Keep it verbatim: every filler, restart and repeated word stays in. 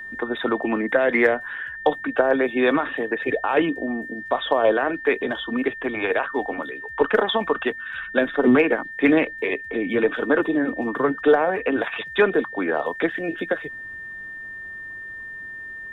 de salud comunitaria, hospitales y demás. Es decir, hay un, un paso adelante en asumir este liderazgo, como le digo. ¿Por qué razón? Porque la enfermera tiene eh, eh, y el enfermero tienen un rol clave en la gestión del cuidado. ¿Qué significa gestión?